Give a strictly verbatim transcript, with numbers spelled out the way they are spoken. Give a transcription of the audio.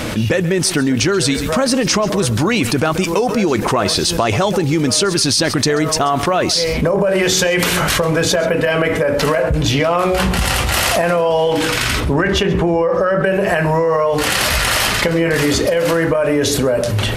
In Bedminster, New Jersey, President Trump was briefed about the opioid crisis by Health and Human Services Secretary Tom Price. Nobody is safe from this epidemic that threatens young and old, rich and poor, urban and rural communities. Everybody is threatened.